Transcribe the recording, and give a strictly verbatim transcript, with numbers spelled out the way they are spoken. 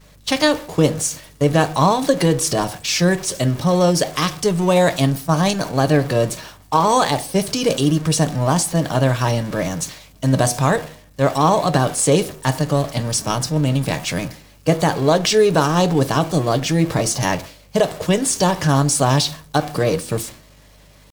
Check out Quince. They've got all the good stuff, shirts and polos, activewear, and fine leather goods, all at fifty to eighty percent less than other high-end brands. And the best part? They're all about safe, ethical, and responsible manufacturing. Get that luxury vibe without the luxury price tag. Hit up quince.com slash upgrade for...